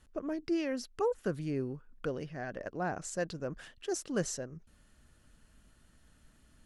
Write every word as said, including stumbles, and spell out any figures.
"But, my dears, both of you," Billy had at last said to them, "just listen.